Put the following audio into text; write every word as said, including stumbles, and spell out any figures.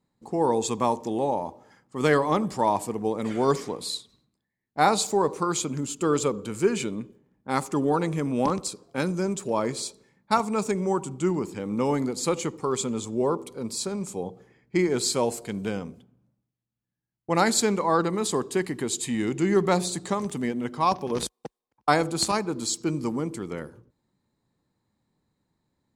quarrels about the law, for they are unprofitable and worthless. As for a person who stirs up division, after warning him once and then twice, have nothing more to do with him, knowing that such a person is warped and sinful, he is self-condemned. When I send Artemas or Tychicus to you, do your best to come to me at Nicopolis. I have decided to spend the winter there.